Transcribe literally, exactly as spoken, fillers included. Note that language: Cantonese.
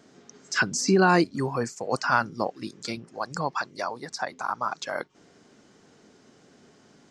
陳師奶要去火炭樂年徑搵個朋友一齊打麻雀